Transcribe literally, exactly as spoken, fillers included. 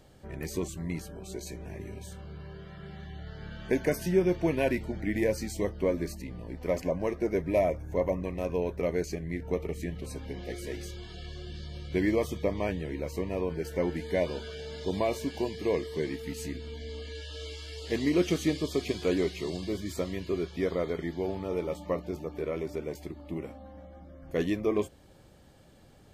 en esos mismos escenarios. El castillo de Puenari cumpliría así su actual destino, y tras la muerte de Vlad fue abandonado otra vez en mil cuatrocientos setenta y seis. Debido a su tamaño y la zona donde está ubicado, tomar su control fue difícil. En mil ochocientos ochenta y ocho, un deslizamiento de tierra derribó una de las partes laterales de la estructura, cayendo los